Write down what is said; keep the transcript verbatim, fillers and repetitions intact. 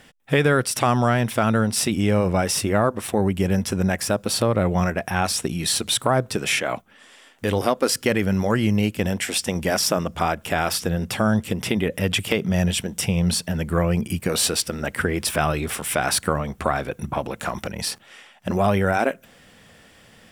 Hey there, it's Tom Ryan, founder and C E O of I C R. Before we get into the next episode, I wanted to ask that you subscribe to the show. It'll help us get even more unique and interesting guests on the podcast and in turn continue to educate management teams and the growing ecosystem that creates value for fast-growing private and public companies. And while you're at it,